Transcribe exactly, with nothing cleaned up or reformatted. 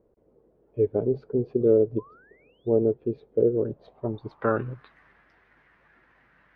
Evans considered it one of his favorites from this period.